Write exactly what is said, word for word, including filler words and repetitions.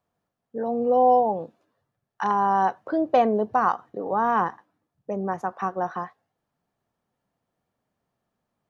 โล่ง ๆ อ่า เพิ่งเป็นหรือเปล่า? หรือว่าเป็นมาสักพักแล้วคะ?